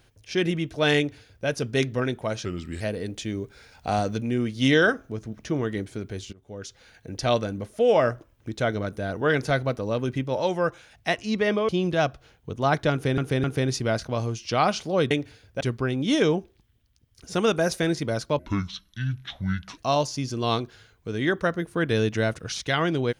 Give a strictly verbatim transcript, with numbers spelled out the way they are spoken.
Should he be playing? That's a big burning question as we head into uh, the new year with two more games for the Pacers, of course. Until then, before we talk about that, we're going to talk about the lovely people over at eBay Motors, teamed up with Locked On Fantasy Basketball host Josh Lloyd to bring you some of the best fantasy basketball picks each week all season long. Whether you're prepping for a daily draft or scouring the waiver